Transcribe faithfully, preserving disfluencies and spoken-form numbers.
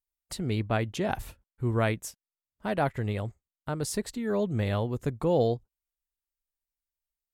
to me by Jeff, who writes, "Hi, Doctor Neal. I'm a sixty-year-old male with a goal